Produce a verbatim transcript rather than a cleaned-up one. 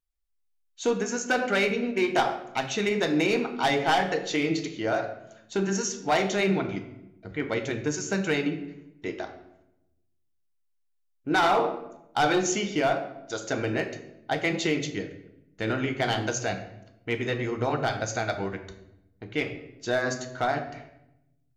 So this is the training data. Actually the name I had changed here. So this is Y-Train only. Okay, Y-Train. This is the training data. Now I will see here, just a minute. I can change here. Then only you can understand. Maybe that you don't understand about it. Okay, just cut